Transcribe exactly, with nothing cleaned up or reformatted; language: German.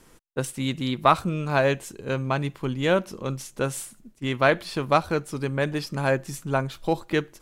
dass die die Wachen halt äh, manipuliert und dass die weibliche Wache zu dem männlichen halt diesen langen Spruch gibt,